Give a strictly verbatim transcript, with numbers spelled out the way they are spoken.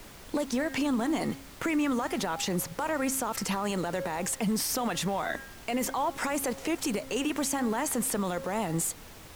Like European linen, premium luggage options, buttery soft Italian leather bags, and so much more. And is all priced at fifty to eighty percent less than similar brands.